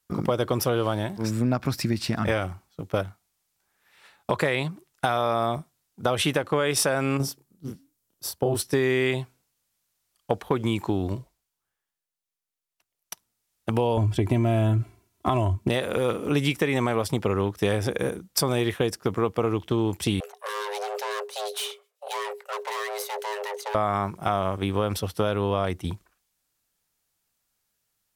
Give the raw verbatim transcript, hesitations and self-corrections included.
Kupujete konsolidovaně? V naprostý většině, ano. Jo, super. OK. Uh, další takovej sen spousty obchodníků, nebo řekněme, ano, je, uh, lidí, kteří nemají vlastní produkt, je co nejrychleji k produktu přijít. A, a vývojem softwaru a í té.